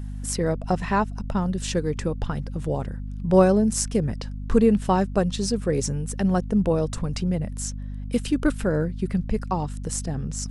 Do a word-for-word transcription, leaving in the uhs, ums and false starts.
syrup of half a pound of sugar to a pint of water. Boil and skim it. Put in five bunches of raisins and let them boil twenty minutes. If you prefer, you can pick off the stems.